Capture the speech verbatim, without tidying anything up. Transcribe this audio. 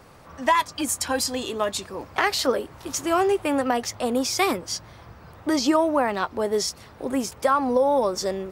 That is totally illogical. Actually, it's the only thing that makes any sense. There's your wearing up where there's all these dumb laws and